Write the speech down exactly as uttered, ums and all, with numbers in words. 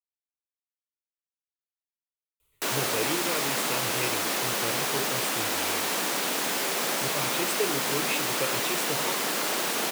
Năvălirea lui Sanherib, împăratul Asturiei. După aceste lucruri și după aceste fapte,